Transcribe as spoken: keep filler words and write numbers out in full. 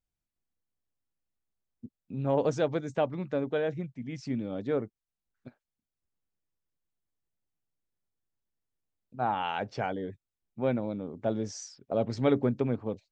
No, o sea, pues te estaba preguntando cuál era el gentilicio de Nueva York. Ah, chale. Bueno, bueno, tal vez a la próxima lo cuento mejor.